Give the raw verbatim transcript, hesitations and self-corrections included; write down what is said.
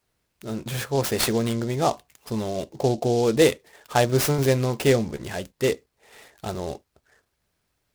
女子高生 よん、ごにん組が、その、高校で廃部寸前の軽音部に入って、あの、